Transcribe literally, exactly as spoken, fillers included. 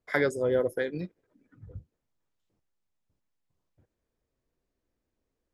حاجة صغيرة، فاهمني؟